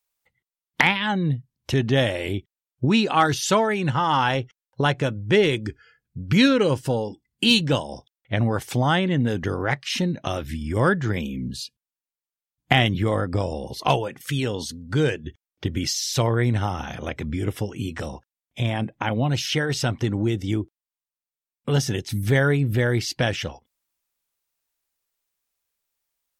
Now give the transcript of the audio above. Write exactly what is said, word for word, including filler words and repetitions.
And today, we are soaring high like a big, beautiful eagle, and we're flying in the direction of your dreams and your goals. Oh, it feels good to be soaring high like a beautiful eagle. And I want to share something with you. Listen, it's very, very special.